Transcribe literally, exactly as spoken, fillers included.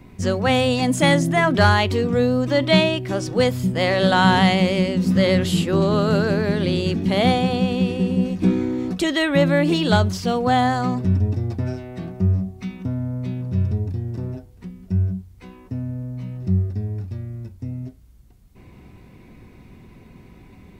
away and says they'll die to rue the day, 'cause with their lives they'll surely pay to the river he loved so well.